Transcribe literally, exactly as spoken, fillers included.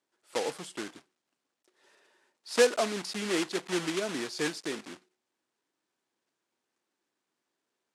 for at få støtte. Selv om en teenager bliver mere og mere selvstændig,